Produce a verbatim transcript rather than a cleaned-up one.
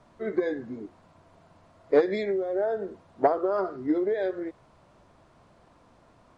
dendi. Emir veren bana yürü emri.